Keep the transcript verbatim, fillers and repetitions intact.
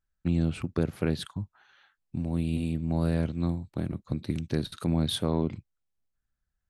sonido súper fresco, muy moderno, bueno, con tintes como de soul.